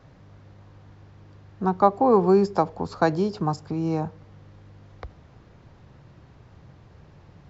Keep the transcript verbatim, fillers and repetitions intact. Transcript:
на какую выставку сходить в москве